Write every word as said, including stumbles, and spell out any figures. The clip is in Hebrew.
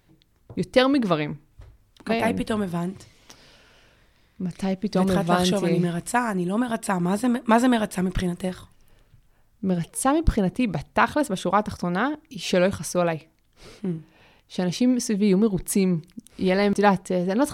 יותר מגברים. מתי פתאום הבנת? מתי פתאום הבנתי? התחלת לחשוב, אני מרצה, אני לא מרצה. מה זה, מה זה מרצה מבחינתך? מרצה מבחינתי, בתכלס, בשורה התחתונה, היא שלא יכעסו עליי. שאנשים סביבי יהיו מרוצים, יהיה להם, תדעת, אני לא צריכה